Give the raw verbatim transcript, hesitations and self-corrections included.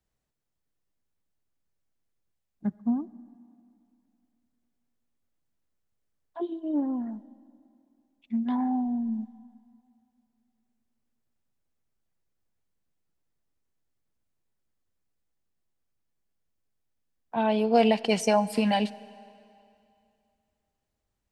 Ujú. Ay, no. Ay, ojalá que sea un final